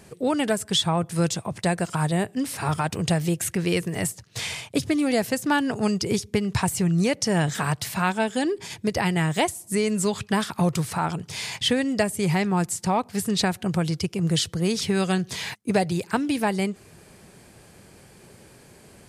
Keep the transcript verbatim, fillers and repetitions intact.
ohne dass geschaut wird, ob da gerade ein Fahrrad unterwegs gewesen ist. Ich bin Julia Fissmann und ich bin passionierte Radfahrerin mit einer Restsehnsucht nach Autofahren. Schön, dass Sie Helmholtz Talk, Wissenschaft und Politik im Gespräch hören über die ambivalenten